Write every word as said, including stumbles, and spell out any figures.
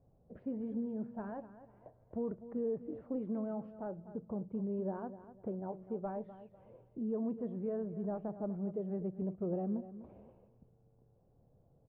é preciso esmiuçar, porque ser feliz não é um estado de continuidade, tem altos e baixos, e eu muitas vezes, e nós já falamos muitas vezes aqui no programa,